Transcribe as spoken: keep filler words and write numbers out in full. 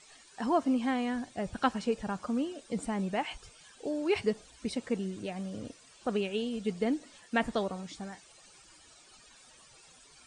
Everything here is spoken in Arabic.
هو في النهاية الثقافة شيء تراكمي إنساني بحت ويحدث بشكل يعني طبيعي جدا مع تطور المجتمع.